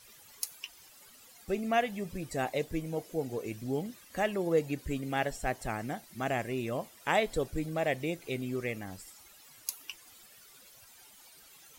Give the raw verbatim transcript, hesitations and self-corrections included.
Piny mar Jupiter e piny mokwongo e duong' kaluwe gi piny mar Saturn mar ariyo, aeto piny mar adek en Uranus.